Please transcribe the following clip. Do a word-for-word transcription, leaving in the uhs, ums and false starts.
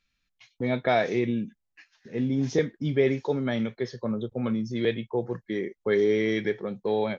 Ven acá, el, el lince ibérico, me imagino que se conoce como lince ibérico porque fue de pronto